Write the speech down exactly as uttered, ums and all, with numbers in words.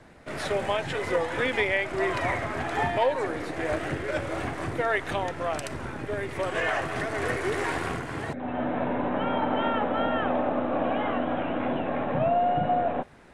So much as a really angry motorist yet. Very calm ride, very fun ride.